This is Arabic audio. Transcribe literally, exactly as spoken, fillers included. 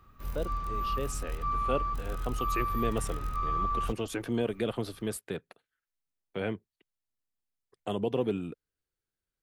فرق شاسع يعني، فرق خمسة وتسعين في المية مثلا، يعني ممكن خمسة وتسعين في المية رجاله خمسة في المية ستات. فاهم؟ انا بضرب ال...